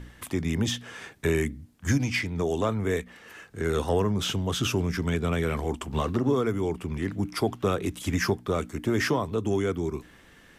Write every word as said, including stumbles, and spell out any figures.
dediğimiz e, gün içinde olan ve e, havanın ısınması sonucu meydana gelen hortumlardır. Bu öyle bir hortum değil. Bu çok daha etkili, çok daha kötü ve şu anda doğuya doğru